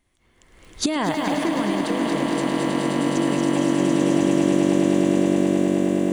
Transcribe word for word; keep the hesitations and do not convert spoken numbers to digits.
Yeah, yeah, everyone enjoyed it.